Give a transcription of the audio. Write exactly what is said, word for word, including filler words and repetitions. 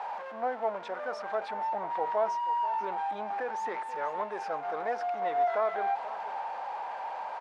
Noi vom încerca să facem un popas în intersecția unde se întâlnesc inevitabil